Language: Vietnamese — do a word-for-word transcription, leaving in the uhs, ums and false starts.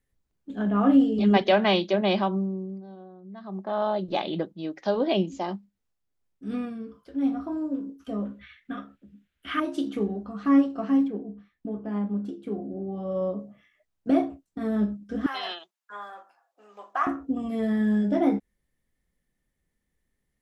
Ở đó thì Nhưng mà chỗ này chỗ này không ờ, nó không có dạy được nhiều thứ hay sao? ừm, chỗ này nó không kiểu, nó hai chị chủ, có hai có hai chủ, một là một chị chủ ờ, bếp, ờ, thứ hai là Ừ. ờ, một bác ờ, rất là